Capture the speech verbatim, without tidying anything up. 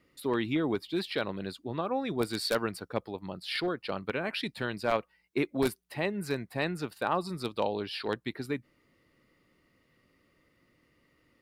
story here with this gentleman is, well, not only was his severance a couple of months short, John, but it actually turns out it was tens and tens of thousands of dollars short because they